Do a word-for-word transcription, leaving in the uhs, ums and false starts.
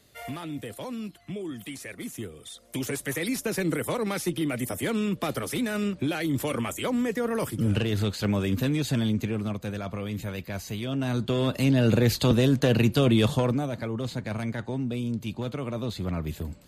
Mantefont Multiservicios. Tus especialistas en reformas y climatización patrocinan la información meteorológica. Riesgo extremo de incendios en el interior norte de la provincia de Castellón, alto en el resto del territorio. Jornada calurosa que arranca con veinticuatro grados. Iván Albizu.